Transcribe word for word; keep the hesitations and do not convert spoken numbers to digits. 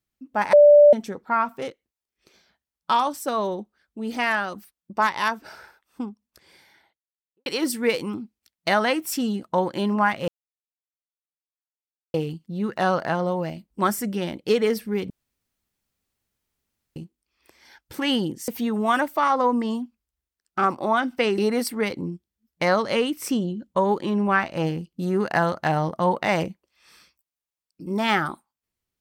by Centric Profit. Also, we have by Af- it is written L A T O N Y A U L L O A. Once again, it is written. Please, if you want to follow me, I'm on Facebook. It is written L A T O N Y A U L L O A. Now,